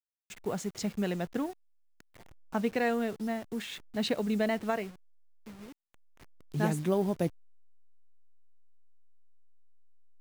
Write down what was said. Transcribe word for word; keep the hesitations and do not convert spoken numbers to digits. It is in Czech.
asi třech milimetrů a vykrajujeme už naše oblíbené tvary. Jak dlouho pečete?